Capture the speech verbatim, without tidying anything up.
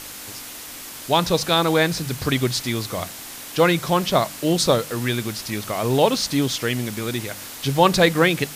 Juan Toscano Anderson's a pretty good steals guy. Johnny Concha, also a really good steals guy. A lot of steals streaming ability here. Javonte Green can